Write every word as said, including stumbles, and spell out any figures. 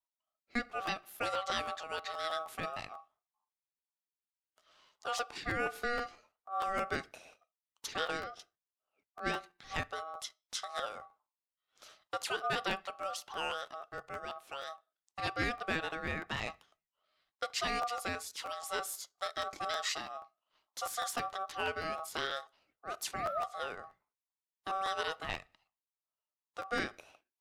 and prevent further damage erosion and infringement. There's a powerful aerobic challenge with Happened to You. It's written by Doctor Bruce Parra and Oprah Winfrey, and I learned about it a year back. The challenge is to resist the inclination to see something terrible and say, "What's wrong with you?" and leave it at that. The book